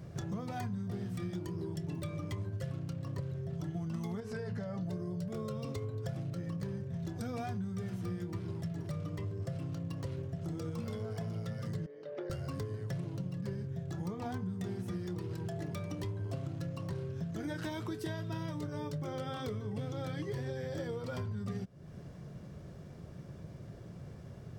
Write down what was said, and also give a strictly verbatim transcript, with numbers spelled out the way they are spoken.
Obanu beze urumbu Umuntu wese kamurumbu Obanu beze urumbu Obanu beze urumbu Oraka kuchama urumbu